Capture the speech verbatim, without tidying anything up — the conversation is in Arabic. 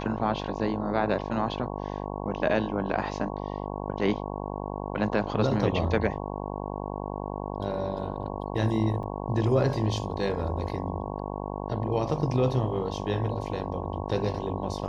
ألفين وعشرة زي ما بعد ألفين وعشرة، ولا أقل ولا أحسن ولا إيه؟ ولا أنت خلاص لا ما بقتش طبعا. متابع؟ آه يعني دلوقتي مش متابع، لكن قبل، واعتقد دلوقتي ما بقاش بيعمل افلام، برضه اتجه للمسرح